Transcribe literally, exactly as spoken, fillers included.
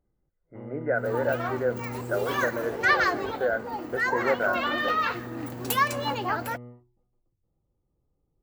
Mila bederatziehun eta hogeita hemeretzi urtean beste gerra.